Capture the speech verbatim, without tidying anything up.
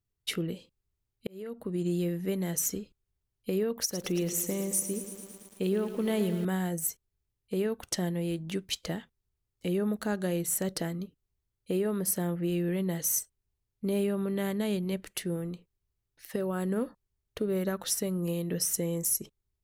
Chule. Eyookubiri ye Venasi. Eyookusatu ye Ssensi. Eyookuna ye Maazi. Eyookutaano ye Jupiter. Ey'omukaaga ye Satani. Ey'omusanvu ye Uranus. N'ey'omunaana ye Neptune. Ffe wano tubeera ku sseŋŋendo Ssensi.